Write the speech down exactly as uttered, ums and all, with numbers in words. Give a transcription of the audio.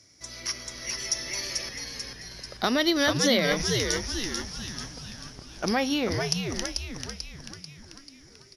I'm not even up there. I'm right here. I'm right here.